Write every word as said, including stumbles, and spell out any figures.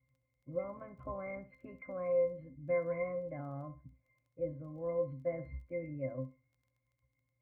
Roman Polanski claims Barrandov is the world's best studio.